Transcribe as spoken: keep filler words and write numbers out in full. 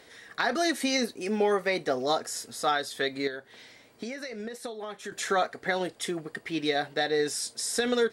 I believe he is more of a deluxe size figure. He is a missile launcher truck, apparently to Wikipedia, that is similar